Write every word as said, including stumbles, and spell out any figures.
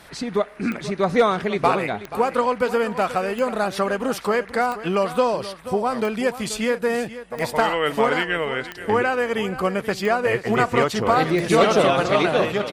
Situa situación, Angelito, vale. Venga. Cuatro golpes de ventaja de Jon Rans sobre Bruce Koepka, los dos jugando el diecisiete. Está fuera, de este. fuera de green con necesidad de una approach. El dieciocho, Angelito.